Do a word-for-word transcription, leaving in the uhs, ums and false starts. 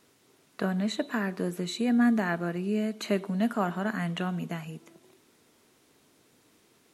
دانش پردازشی من درباره چگونه کارها را انجام می‌دهید